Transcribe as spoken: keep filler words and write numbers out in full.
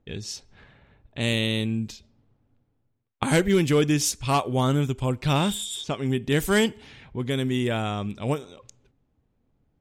is. And I hope you enjoyed this part one of the podcast, something a bit different. We're going to be, um, I want,